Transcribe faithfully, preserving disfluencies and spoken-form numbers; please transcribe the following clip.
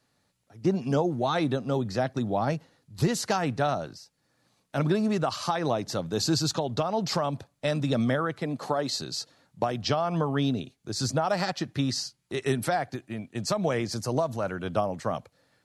I didn't know why. I don't know exactly why. This guy does. And I'm going to give you the highlights of this. This is called Donald Trump and the American Crisis by John Marini. This is not a hatchet piece. In fact, in, in some ways, it's a love letter to Donald Trump.